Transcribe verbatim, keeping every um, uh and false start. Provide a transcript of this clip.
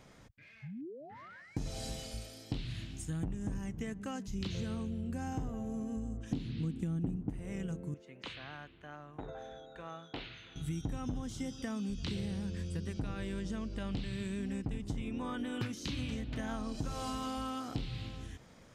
giờ nữ hai tia có chỉ rong gao một giò ninh phê là cuộc tranh xa tao có vì có một chiếc tao nữ tia giờ tia có yêu trong tao nữ nữ từ chỉ muốn nữ lúc chia tao có